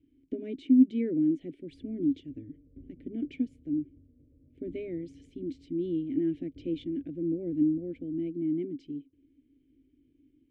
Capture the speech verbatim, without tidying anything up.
Though my two dear ones had forsworn each other, I could not trust them, for theirs seemed to me an affectation of a more than mortal magnanimity.